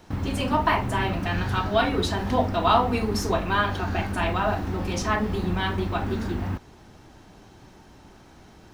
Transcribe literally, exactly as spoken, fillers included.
จริงๆก็แปลกใจเหมือนกันนะคะเพราะว่าอยู่ชั้นหกแต่ว่าวิวสวยมากค่ะแปลกใจว่าแบบโลเคชั่นดีมากดีกว่าที่คิด